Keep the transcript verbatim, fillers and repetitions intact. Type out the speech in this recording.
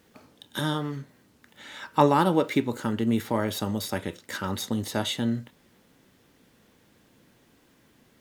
Um, a lot of what people come to me for is almost like a counseling session.